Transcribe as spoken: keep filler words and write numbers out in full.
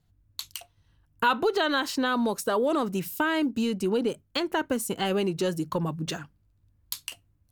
Abuja National Mosque na one of the fine building wey dey enter person eye when e just dey come Abuja.